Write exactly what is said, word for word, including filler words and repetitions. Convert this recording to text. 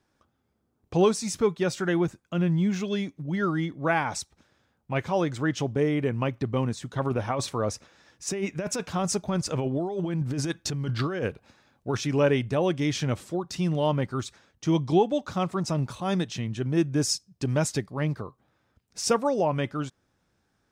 Pelosi spoke yesterday with an unusually weary rasp. My colleagues Rachel Bade and Mike DeBonis, who cover the House for us, say that's a consequence of a whirlwind visit to Madrid, where she led a delegation of fourteen lawmakers to a global conference on climate change amid this domestic rancor. Several lawmakers